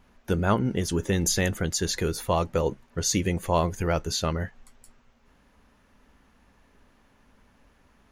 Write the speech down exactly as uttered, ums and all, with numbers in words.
The mountain is within San Francisco's fog belt, receiving fog throughout the summer.